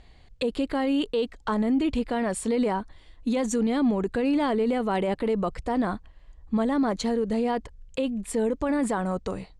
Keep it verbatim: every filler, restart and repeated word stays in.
एकेकाळी एक आनंदी ठिकाण असलेल्या या जुन्या मोडकळीला आलेल्या वाड्याकडे बघताना मला माझ्या हृदयात एक जडपणा जाणवतोय.